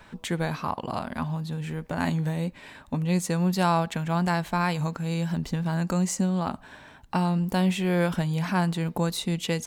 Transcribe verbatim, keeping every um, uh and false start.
制备好了，然后就是本来以为我们这个节目就要整装待发，以后可以很频繁的更新了，嗯，但是很遗憾，就是过去这